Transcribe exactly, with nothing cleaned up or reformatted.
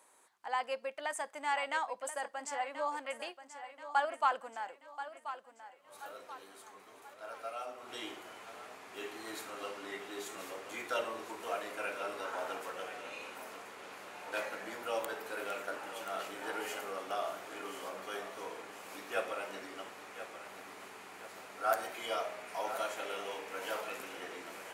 అలాగే పిట్టల సత్యనారాయణ, ఉప సర్పంచ్ రవిమోహన్ రెడ్డి పలువురు పాల్గొన్నారు. పలువురు పాల్గొన్నారు. తరతరాల నుండి ఏటి చేసిన వాళ్ళు ఏటి చేసిన వాళ్ళు జీతాలు అనుకుంటూ అనేక రకాలుగా బాధపడ్డారు. డాక్టర్ భీమ్రావ్ అంబేద్కర్ గారు కల్పించిన రిజర్వేషన్ వల్ల ఈరోజు అనుభవంతో విద్యాపరంగా దిగినాం, విద్యాపరంగా రాజకీయ అవకాశాలలో ప్రజాప్రతినిధులు